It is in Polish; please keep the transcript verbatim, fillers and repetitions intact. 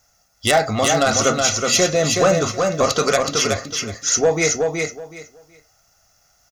Jak można, Jak zrobić, można zrobić siedem błędów ortograficznych w słowie, słowie